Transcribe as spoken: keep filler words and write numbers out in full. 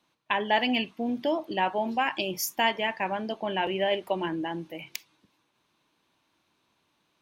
Al dar en el punto, la bomba estalla acabando con la vida del comandante.